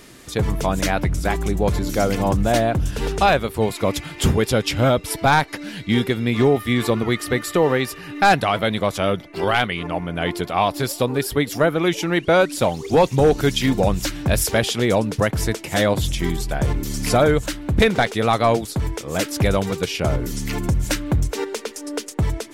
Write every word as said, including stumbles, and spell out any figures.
and finding out exactly what is going on there. I have of course got Twitter Chirps back. You give me your views on the week's big stories, and I've only got a Grammy-nominated artist on this week's Revolutionary Bird Song. What more could you want, especially on Brexit Chaos Tuesday? So, pin back your luggles, let's get on with the show.